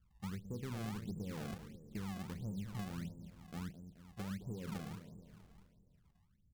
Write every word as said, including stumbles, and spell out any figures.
the southern end of the barrel, going to the homecoming and then toward them.